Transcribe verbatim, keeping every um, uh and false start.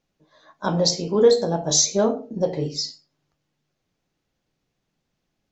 amb les figures de la Passió de Crist.